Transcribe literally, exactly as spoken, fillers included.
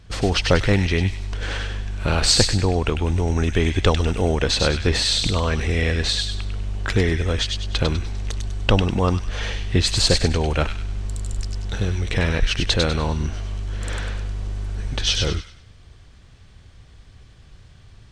four-stroke engine, uh, second order will normally be the dominant order. So this line here, this clearly the most um, dominant one, is the second order, and we can actually turn on to show